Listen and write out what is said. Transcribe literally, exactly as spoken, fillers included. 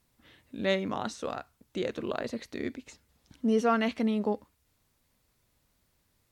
leimaa sua tietynlaiseksi tyypiksi. Niin se on ehkä niinku